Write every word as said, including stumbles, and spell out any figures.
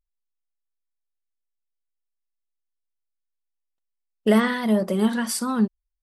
Claro, tenés razón.